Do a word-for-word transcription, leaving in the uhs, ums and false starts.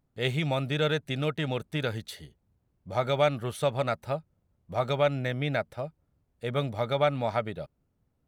ଏହି ମନ୍ଦିରରେ ତିନୋଟି ମୂର୍ତ୍ତି ରହିଛି, ଭଗବାନ ଋଷଭନାଥ, ଭଗବାନ ନେମିନାଥ ଏବଂ ଭଗବାନ ମହାବୀର ।